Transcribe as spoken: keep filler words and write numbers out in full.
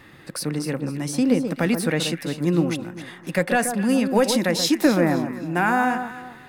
сексуализированном насилии, на полицию рассчитывать не нужно. И как раз мы очень рассчитываем на